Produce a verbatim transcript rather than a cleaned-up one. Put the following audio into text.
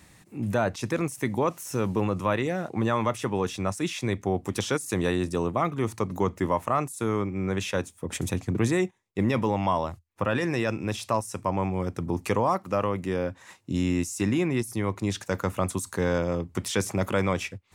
Да, четырнадцатый год был на дворе. У меня он вообще был очень насыщенный по путешествиям. Я ездил и в Англию в тот год, и во Францию навещать, в общем, всяких друзей. И мне было мало. Параллельно я начитался, по-моему, это был Керуак в дороге, и Селин, есть у него книжка такая французская «Путешествие на край ночи».